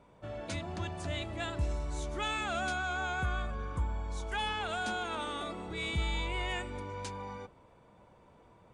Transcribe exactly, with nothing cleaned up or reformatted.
It would take a strong, strong wind